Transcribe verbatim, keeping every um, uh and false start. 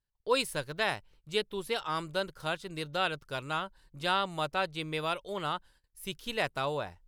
होई सकदा ऐ जे तुसें आमदन-खर्च निर्धारत करना जां मता ज़िम्मेवार होना सिक्खी लैता होऐ।